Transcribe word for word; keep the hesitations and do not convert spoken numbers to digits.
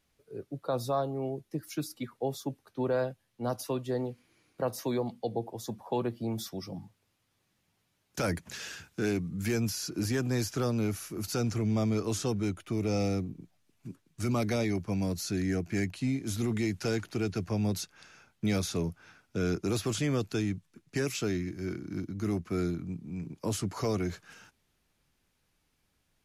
ukazaniu tych wszystkich osób, które na co dzień pracują obok osób chorych i im służą. Tak, więc z jednej strony w, w centrum mamy osoby, które wymagają pomocy i opieki, z drugiej te, które tę pomoc niosą. Rozpocznijmy od tej pierwszej grupy osób chorych.